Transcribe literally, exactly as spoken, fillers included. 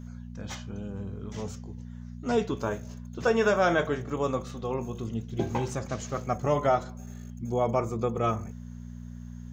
też wosku. No i tutaj. Tutaj nie dawałem jakoś grubo noksudolu, bo tu w niektórych miejscach, na przykład na progach, była bardzo dobra